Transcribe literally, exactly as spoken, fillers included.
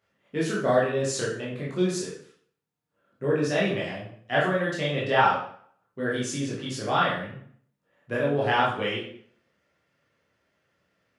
is regarded as certain and conclusive. Nor does any man ever entertain a doubt where he sees a piece of iron that it will have weight